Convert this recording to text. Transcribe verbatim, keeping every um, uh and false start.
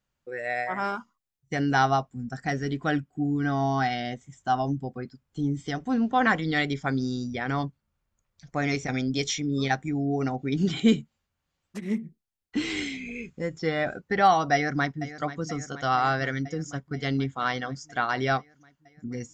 dove Ah, si andava appunto a casa di qualcuno e si stava un po' poi tutti insieme, un po', un po' una riunione di famiglia, no? Poi noi siamo in diecimila più uno, quindi eh, cioè, però beh, io ormai purtroppo sono stata veramente un sacco di anni fa in Australia,